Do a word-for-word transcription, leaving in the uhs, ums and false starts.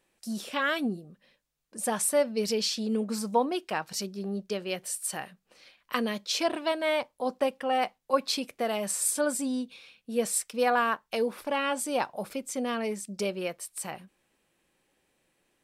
kýcháním zase vyřeší nux vomica v ředění devět C. A na červené oteklé oči, které slzí, je skvělá Euphrasia officinalis devět C.